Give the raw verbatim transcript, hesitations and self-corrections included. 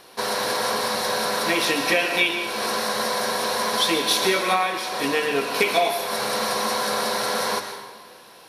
Nice and gently. See it stabilise and then it'll kick off.